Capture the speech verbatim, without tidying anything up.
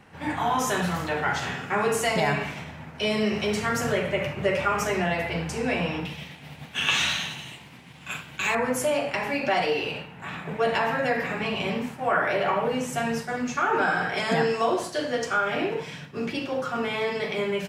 And all stem from depression. I would say yeah. in in terms of like the, the counseling that I've been doing, I would say everybody, whatever they're coming in for, it always stems from trauma. And yeah. most of the time when people come in and they